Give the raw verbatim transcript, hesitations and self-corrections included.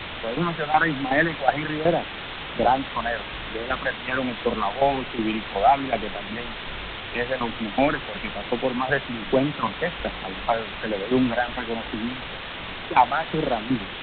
Podemos llegar a Ismael y Guajín Rivera, gran sonero. De él aprendieron el tornabox, Ibirico Dávila, que también es de los mejores, porque pasó por más de cincuenta orquestas, al cual se le dio un gran reconocimiento. Camacho Ramírez.